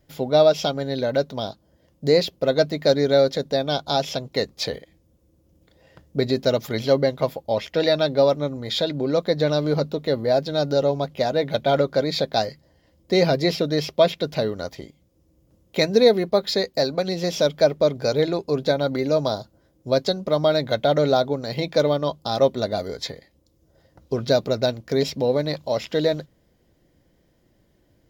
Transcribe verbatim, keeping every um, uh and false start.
ફુગાવા સામેની લડતમાં દેશ પ્રગતિ કરી રહ્યો છે તેના આ સંકેત છે. બીજી તરફ રિઝર્વ બેંક ઓફ ઓસ્ટ્રેલિયાના ગવર્નર મિશેલ બુલોકે જણાવ્યું હતું કે વ્યાજના દરોમાં ક્યારે ઘટાડો કરી શકાય તે હજી સુધી સ્પષ્ટ થયું નથી. કેન્દ્રીય વિપક્ષે એલ્બનીઝે સરકાર પર ઘરેલું ઉર્જાના બિલોમાં વચન પ્રમાણે ઘટાડો લાગુ નહીં કરવાનો આરોપ લગાવ્યો છે. ઉર્જા પ્રધાન ક્રિસ બોવેને ઓસ્ટ્રેલિયન